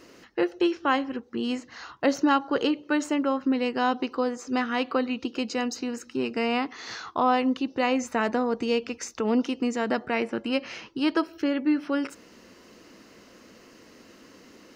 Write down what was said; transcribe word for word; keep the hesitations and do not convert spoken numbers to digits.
Fifty five rupees और इसमें आपको एट परसेंट ऑफ मिलेगा बिकॉज इसमें हाई क्वालिटी के जेम्स यूज़ किए गए हैं और इनकी प्राइस ज़्यादा होती है। एक एक स्टोन की इतनी ज़्यादा प्राइस होती है, ये तो फिर भी फुल